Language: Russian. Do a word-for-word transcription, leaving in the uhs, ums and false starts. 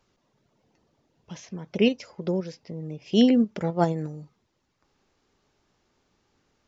посмотреть художественный фильм про войну